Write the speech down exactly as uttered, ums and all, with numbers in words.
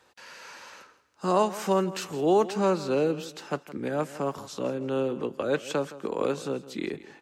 Auch von Trotha selbst hat mehrfach seine Bereitschaft geäußert, die